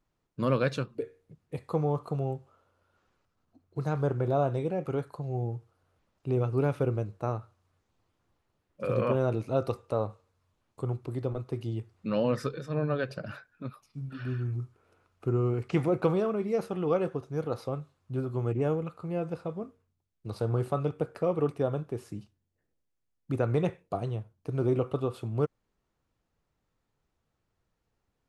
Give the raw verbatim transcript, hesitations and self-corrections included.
No lo cacho. Ve- Es como, es como una mermelada negra, pero es como levadura fermentada que le ponen Oh, al- a la tostada con un poquito de mantequilla. no, eso, eso no lo cachaba. No, no, no, no. Pero es que por comida uno iría a esos lugares, pues tenías razón. Yo comería por las comidas de Japón. No soy muy fan del pescado, pero últimamente sí. Y también España. Entiendo que ahí los platos son muy...